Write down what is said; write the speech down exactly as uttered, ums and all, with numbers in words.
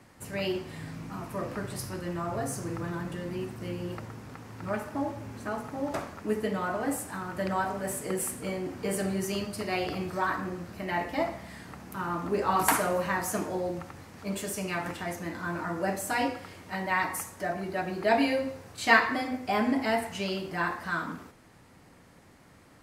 Three uh, for a purchase for the Nautilus, so we went underneath the North Pole, South Pole with the Nautilus. Uh, the Nautilus is in is a museum today in Groton, Connecticut. Um, we also have some old interesting advertisement on our website, and that's w w w dot chapman m f g dot com.